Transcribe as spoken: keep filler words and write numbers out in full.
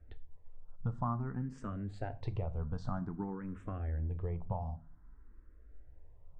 The father and son sat together beside the roaring fire in the great ball.